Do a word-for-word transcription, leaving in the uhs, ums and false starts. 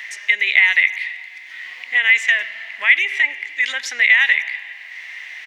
in the attic. And I said, why do you think he lives in the attic?